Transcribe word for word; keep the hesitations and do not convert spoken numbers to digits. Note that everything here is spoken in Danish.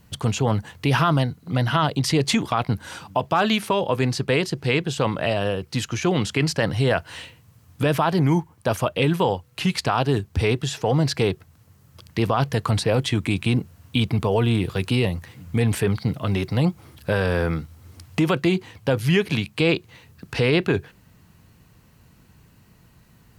kontorerne. Det har man. Man har initiativretten. Og bare lige for at vende tilbage til Pape, som er diskussionens genstand her. Hvad var det nu, der for alvor kickstartede Papes formandskab? Det var, da Konservative gik ind i den borgerlige regering mellem femten og nitten. Ikke? Øh, det var det, der virkelig gav Pape